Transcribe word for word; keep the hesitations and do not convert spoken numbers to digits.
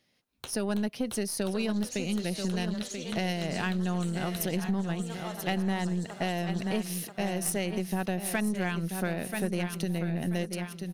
So when the kids is, so, so we only speak English, so and then uh, I'm known obviously as Mummy, and then um, if uh, say they've had a friend round for for the afternoon, and they'd